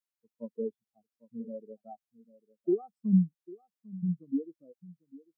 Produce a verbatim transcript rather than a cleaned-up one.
for corporations, how to formulate about that. There are some there are some things on the other side, things on the other